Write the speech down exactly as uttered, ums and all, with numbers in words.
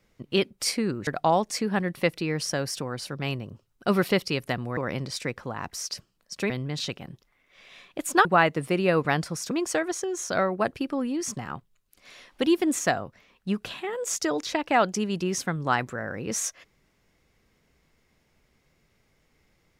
It, too, shared all two hundred fifty or so stores remaining. Over fifty of them were where industry collapsed. Stream in Michigan. It's not why the video rental streaming services are what people use now. But even so, you can still check out D V Ds from libraries.